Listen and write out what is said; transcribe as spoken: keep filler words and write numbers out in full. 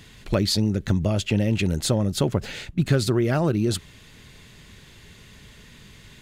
replacing the combustion engine and so on and so forth. Because the reality is